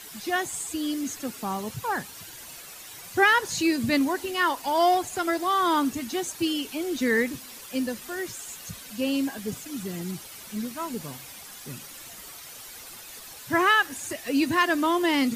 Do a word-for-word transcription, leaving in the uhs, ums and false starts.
just seems to fall apart. Perhaps you've been working out all summer long to just be injured in the first game of the season in your volleyball game. Perhaps you've had a moment